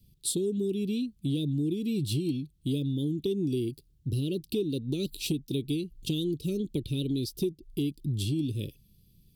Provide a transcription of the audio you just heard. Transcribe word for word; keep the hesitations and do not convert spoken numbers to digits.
त्सो मोरिरी या मोरिरी झील या माउंटेन लेक भारत के लद्दाख क्षेत्र के चांगथांग पठार में स्थित एक झील है।